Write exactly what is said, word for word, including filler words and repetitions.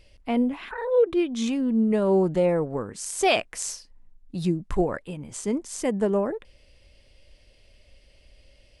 And how did you know there were six, you poor innocent? Said the Lord.